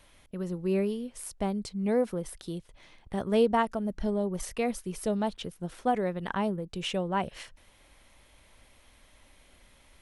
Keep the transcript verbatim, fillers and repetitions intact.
It was a weary, spent, nerveless Keith that lay back on the pillow with scarcely so much as the flutter of an eyelid to show life.